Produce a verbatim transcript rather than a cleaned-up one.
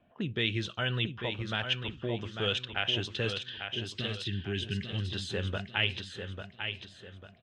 be his only proper match before the first Ashes Test, all Test in Brisbane on December eighth.